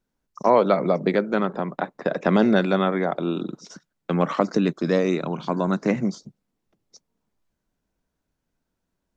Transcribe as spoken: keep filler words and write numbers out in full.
اه لا لا بجد انا أتم- أت- اتمنى ان انا ارجع ل- لمرحله الابتدائي او الحضانه تاني.